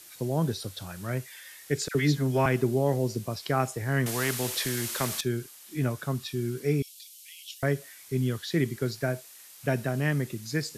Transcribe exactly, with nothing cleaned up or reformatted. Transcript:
the longest of time, right? It's the reason why the Warhols, the Basquiats, the Haring were able to come to, you know, come to age, right, in New York City, because that that dynamic existed.